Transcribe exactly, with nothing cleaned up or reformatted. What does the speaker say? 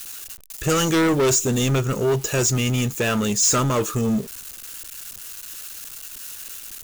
Pillinger was the name of an old Tasmanian family, some of whom